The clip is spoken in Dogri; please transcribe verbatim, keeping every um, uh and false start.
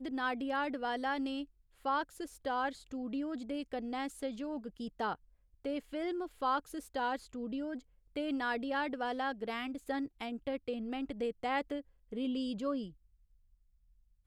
शाहिद नाडियाडवाला ने फाक्स स्टार स्टूडियोज दे कन्नै सैहयोग कीता ते फिल्म फाक्स स्टार स्टूडियोज ते नाडियाडवाला ग्रैंडसन एंटरटेनमेंट दे तैह्त रिलीज होई।